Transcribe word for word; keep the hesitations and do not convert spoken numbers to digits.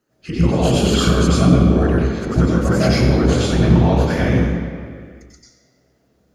He also serves on the board for the Professional Wrestling Hall of Fame.